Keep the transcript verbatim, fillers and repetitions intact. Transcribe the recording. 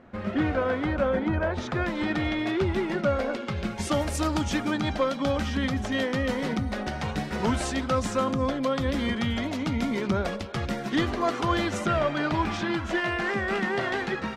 Ира, Ира, Ирочка, Ирина, солнце лучик в непогожий день. Будь всегда со мной, моя Ирина, и в плохой, и в самый лучший день.